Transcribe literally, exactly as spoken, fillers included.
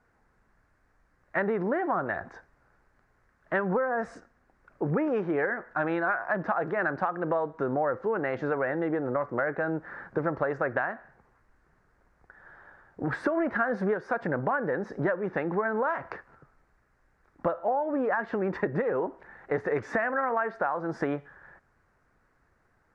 And they live on that. And whereas we here, I mean, I, I'm ta- again, I'm talking about the more affluent nations that we're in, maybe in the North American, different place like that. So many times we have such an abundance, yet we think we're in lack. But all we actually need to do is to examine our lifestyles and see,